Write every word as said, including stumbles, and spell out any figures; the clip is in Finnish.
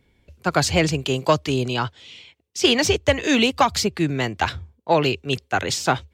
takas Helsinkiin kotiin ja siinä sitten yli kaksikymmentä oli mittarissa